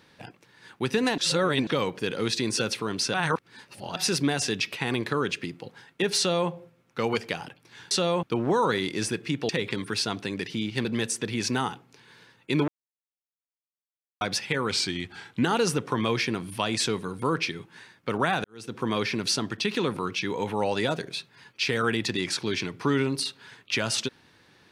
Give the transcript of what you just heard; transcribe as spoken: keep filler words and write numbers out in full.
Within that certain scope that Osteen sets for himself, his message can encourage people. If so, go with God. So the worry is that people take him for something that he him admits that he's not. In the describes heresy not as the promotion of vice over virtue, but rather as the promotion of some particular virtue over all the others. Charity to the exclusion of prudence, justice